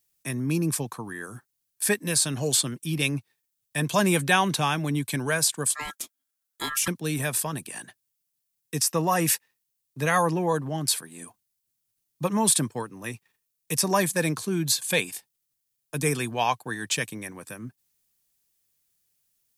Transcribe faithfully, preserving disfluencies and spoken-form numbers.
and meaningful career, fitness and wholesome eating, and plenty of downtime when you can rest, reflect, or simply have fun again. It's the life that our Lord wants for you. But most importantly, it's a life that includes faith, a daily walk where you're checking in with Him,